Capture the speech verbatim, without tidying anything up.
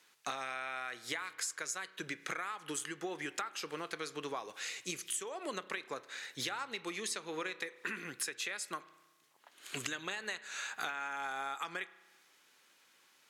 як сказати тобі правду з любов'ю так, щоб воно тебе збудувало. І в цьому, наприклад, я не боюся говорити, це чесно, для мене американські